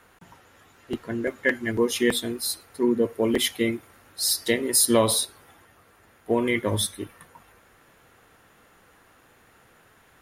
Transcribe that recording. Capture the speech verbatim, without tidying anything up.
He conducted negotiations through the Polish king Stanislaus Poniatowski.